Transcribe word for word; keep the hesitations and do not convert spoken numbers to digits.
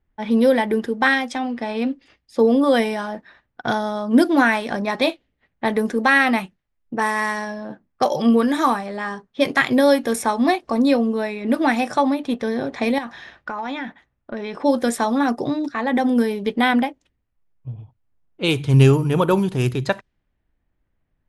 Ờ, hình như là đứng thứ ba trong cái số người ờ, ờ, nước ngoài ở Nhật ấy, là đứng thứ ba này. Và cậu muốn hỏi là hiện tại nơi tớ sống ấy có nhiều người nước ngoài hay không ấy, thì tớ thấy là có nha. Ở khu tớ sống là cũng khá là đông người Việt Nam đấy. Ồ. Ê, thế nếu nếu mà đông như thế thì chắc